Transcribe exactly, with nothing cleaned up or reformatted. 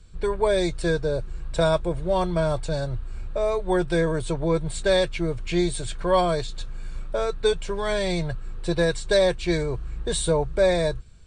their way to the top of one mountain uh, where there is a wooden statue of Jesus Christ. Uh, the terrain to that statue is so bad